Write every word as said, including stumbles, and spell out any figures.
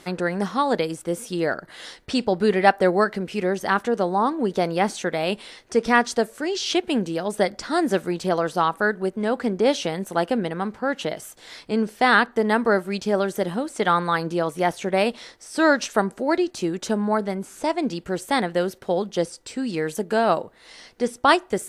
during the holidays this year. People booted up their work computers after the long weekend yesterday to catch the free shipping deals that tons of retailers offered with no conditions like a minimum purchase. In fact, the number of retailers that hosted online deals yesterday surged from forty-two to more than seventy percent of those polled just two years ago. Despite the